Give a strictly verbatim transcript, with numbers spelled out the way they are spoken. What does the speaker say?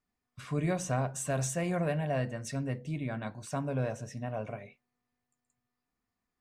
Furiosa, Cersei ordena la detención de Tyrion acusándolo de asesinar al rey.